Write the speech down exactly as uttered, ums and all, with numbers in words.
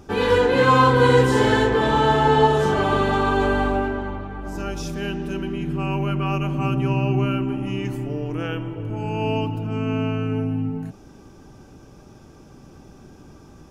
Wielbiamy Cię, Boże. Ze świętym Michałem, archaniołem i chórem